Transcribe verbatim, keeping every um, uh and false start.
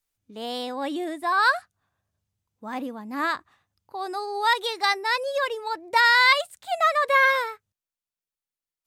礼を言うぞ。我はな、このお揚げが何よりも大好きなのだ。